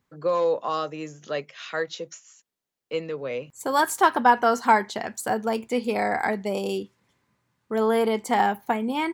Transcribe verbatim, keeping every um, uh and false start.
go all these like hardships in the way. So let's talk about those hardships. I'd like to hear, are they related to financial